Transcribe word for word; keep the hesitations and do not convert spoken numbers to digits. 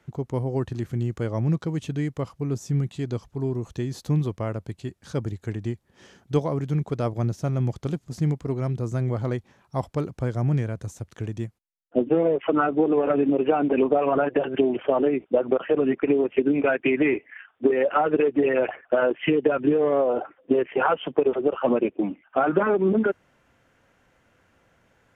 کو په هغو ټلیفوني پیغامونو کوي چې دوی په خپلو سیمو کې د خپلو روغتیایي ستونزو په اړه پکې خبرې کړي دي. دغو اورېدونکو د افغانستان له مختلفو سیمو پروګرام ته زنګ وهلی او خپل پیغامونه یې راته ثبت کړي دي. زه ثناګل ولد مرجان د لوګر ولایت د حضرت ولسوالۍ د اکبرخیل لیکلي اوسېدونکی پیلې د ادرې د سی ډبلیو د صحت سپروایزر خبرې کوم. البته موږ